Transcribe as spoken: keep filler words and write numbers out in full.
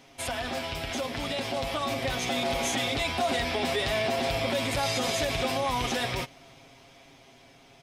Čo bude potom, každý tuší, nikto nepovie. To veď za to všetko môže.